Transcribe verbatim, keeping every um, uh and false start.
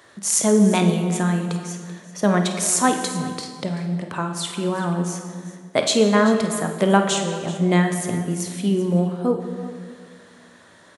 So many anxieties, so much excitement during the past few hours, that she allowed herself the luxury of nursing these few more hopes.